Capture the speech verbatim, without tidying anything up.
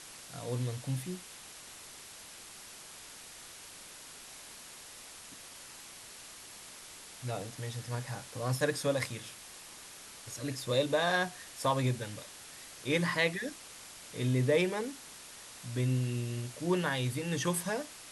أول ما نكون فيه. لا انت ماشي، انت معاك حق. طب انا هسألك سؤال اخير، هسألك سؤال بقى صعب جدا بقى. ايه الحاجة اللي دايما بنكون عايزين نشوفها